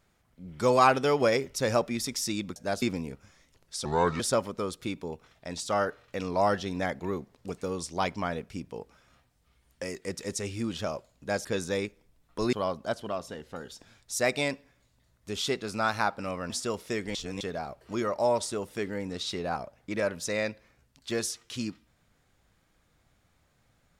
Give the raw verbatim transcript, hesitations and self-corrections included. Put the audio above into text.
go out of their way to help you succeed, because that's even you. Surround yourself with those people and start enlarging that group with those like-minded people. It, it, it's a huge help. That's because they believe. What I'll, that's what I'll say first. Second, the shit does not happen over and still figuring shit out. We are all still figuring this shit out. You know what I'm saying? Just keep